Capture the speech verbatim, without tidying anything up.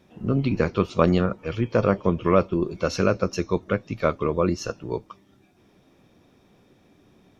Nondik datoz baina herritarrak kontrolatu eta zelatatzeko praktika globalizatuok?